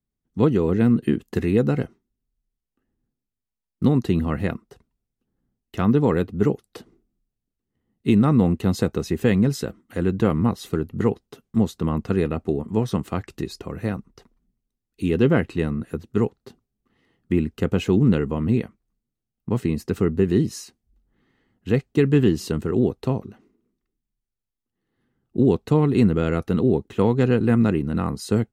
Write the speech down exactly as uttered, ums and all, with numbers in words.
Vad gör en utredare? Någonting har hänt. Kan det vara ett brott? Innan någon kan sättas i fängelse eller dömas för ett brott måste man ta reda på vad som faktiskt har hänt. Är det verkligen ett brott? Vilka personer var med? Vad finns det för bevis? Räcker bevisen för åtal? Åtal innebär att en åklagare lämnar in en ansökan